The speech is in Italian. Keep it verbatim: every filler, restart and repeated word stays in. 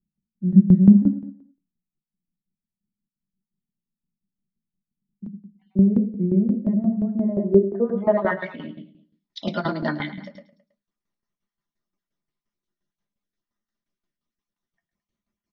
Mm-hmm. Sì, sì, però vuole distruggere la Cina economicamente.